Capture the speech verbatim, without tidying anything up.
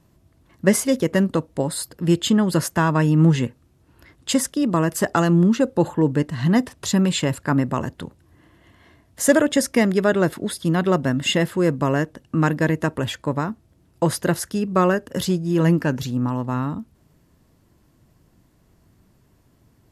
Ve světě tento post většinou zastávají muži. Český balet se ale může pochlubit hned třemi šéfkami baletu. V Severočeském divadle v Ústí nad Labem šéfuje balet Margarita Pleškova, ostravský balet řídí Lenka Dřímalová,